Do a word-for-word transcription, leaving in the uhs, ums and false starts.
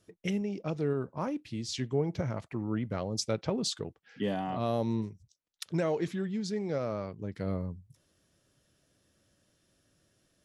any other eyepiece, you're going to have to rebalance that telescope. Yeah. Um, now, if you're using uh, like a